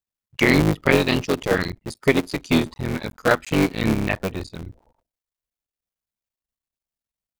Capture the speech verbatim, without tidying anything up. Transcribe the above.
During his presidential term, his critics accused him of corruption and nepotism.